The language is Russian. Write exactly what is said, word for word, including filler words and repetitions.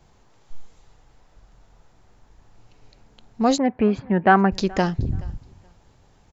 можно песню дама кита